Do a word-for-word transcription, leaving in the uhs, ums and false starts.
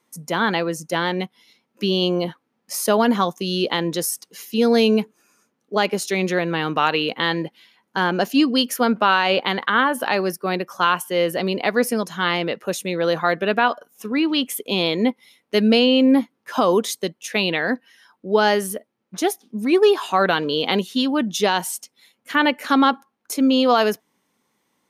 done. I was done being so unhealthy and just feeling like a stranger in my own body. And um, a few weeks went by, and as I was going to classes, I mean, every single time it pushed me really hard, but about three weeks in, the main coach, the trainer, was just really hard on me. And he would just kind of come up to me while I was